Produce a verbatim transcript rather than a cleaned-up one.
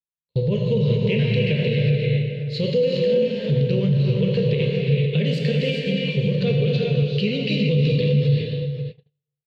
ᱠᱷᱚᱵᱚᱨ ᱠᱚ ᱦᱟᱱᱛᱮ ᱱᱟᱛᱮ ᱠᱟᱛᱮ ᱥᱚᱫᱚᱨᱮᱫ ᱠᱟᱱ ᱩᱞᱴᱟᱹᱣᱟᱱ ᱠᱷᱚᱵᱚᱨ ᱠᱟᱛᱮ ᱟᱹᱲᱤᱥ ᱠᱟᱛᱮ ᱤᱧ ᱠᱷᱚᱵᱚᱨ ᱠᱟᱜᱚᱡᱽ ᱠᱤᱨᱤᱧ ᱜᱤᱧ ᱵᱚᱱᱫᱚ ᱠᱮᱫᱟ।